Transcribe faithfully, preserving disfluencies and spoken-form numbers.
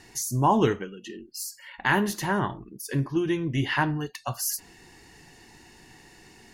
smaller villages and towns, including the hamlet of St.